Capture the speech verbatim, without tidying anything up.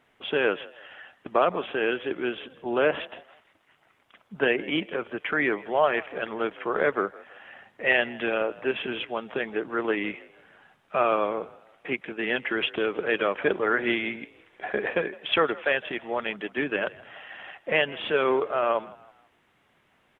says. The Bible says it was lest they eat of the tree of life and live forever. And uh, this is one thing that really uh, piqued the interest of Adolf Hitler. He sort of fancied wanting to do that. And so um,